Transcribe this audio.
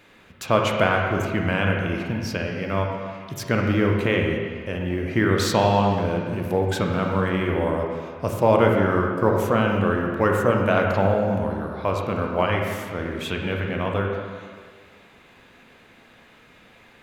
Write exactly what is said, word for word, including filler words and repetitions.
touch back with humanity and say, you know, it's going to be okay. And you hear a song that evokes a memory or a thought of your girlfriend or your boyfriend back home or your husband or wife or your significant other.